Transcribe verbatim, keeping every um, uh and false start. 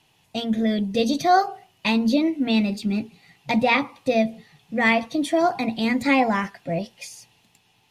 include digital engine management, adaptive ride control and anti-lock brakes.